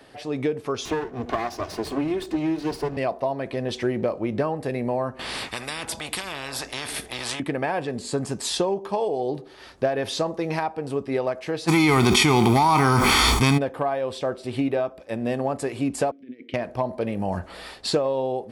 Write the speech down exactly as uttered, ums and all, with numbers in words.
Actually good for certain processes. We used to use this in the ophthalmic industry, but we don't anymore. And that's because, if, as you can imagine, since it's so cold that if something happens with the electricity or the chilled water, then the cryo starts to heat up, and then once it heats up, it can't pump anymore. So